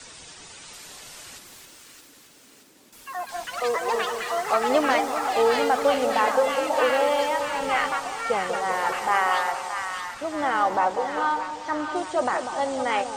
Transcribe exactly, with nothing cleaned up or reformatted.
Ừ, ừ, ừ, nhưng mà ừ, nhưng mà tôi nhìn bà tôi cũng ngộ ghê á anh ạ. Kiểu là bà lúc nào bà cũng uh, chăm chút cho bản thân này,